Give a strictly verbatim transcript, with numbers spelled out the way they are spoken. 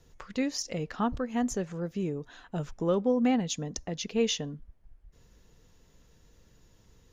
produced a comprehensive review of global management education.